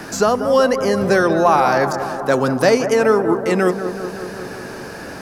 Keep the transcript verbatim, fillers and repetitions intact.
Someone in their lives that when they enter, enter